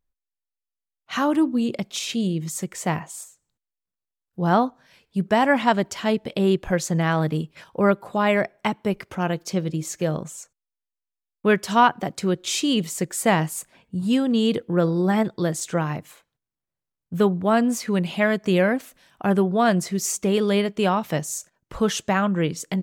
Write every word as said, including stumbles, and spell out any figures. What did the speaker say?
How do we achieve success? Well, you better have a type A personality or acquire epic productivity skills. We're taught that to achieve success, you need relentless drive. The ones who inherit the earth are the ones who stay late at the office, push boundaries, and